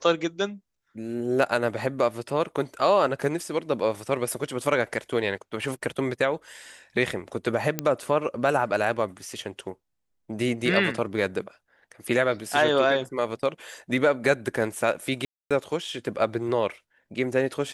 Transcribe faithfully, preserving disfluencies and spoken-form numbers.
افاتار جدا. لا انا بحب افاتار، كنت اه انا كان نفسي برضه ابقى افاتار، بس ما كنتش بتفرج على الكرتون يعني، كنت بشوف الكرتون بتاعه رخم. كنت بحب اتفرج بلعب العاب على بلاي ستيشن اتنين. دي دي امم. افاتار بجد بقى. كان في لعبه بلاي ستيشن اتنين ايوه كده ايوه. اسمها افاتار. دي بقى بجد كان سا... في جيم كده تخش تبقى بالنار، جيم تاني تخش